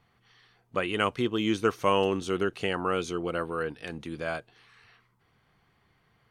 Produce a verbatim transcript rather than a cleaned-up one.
But, you know, people use their phones or their cameras or whatever and, and do that.